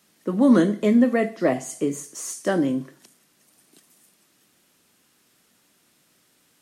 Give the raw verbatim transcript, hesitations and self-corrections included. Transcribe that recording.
The woman in the red dress is stunning.